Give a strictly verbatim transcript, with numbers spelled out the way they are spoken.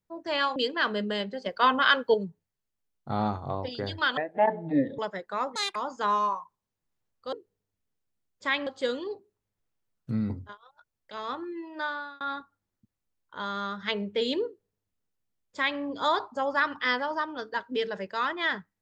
không theo miếng nào mềm mềm cho trẻ con nó ăn cùng. À, thì ok. nhưng mà nó là phải có có giò, có chanh, có trứng, ừ. đó, có uh, uh, hành tím, chanh, ớt, rau răm. À rau răm là đặc biệt là phải có nha.